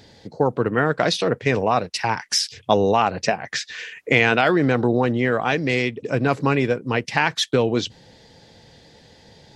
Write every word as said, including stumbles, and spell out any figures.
in corporate America, I started paying a lot of tax, a lot of tax. And I remember one year I made enough money that my tax bill was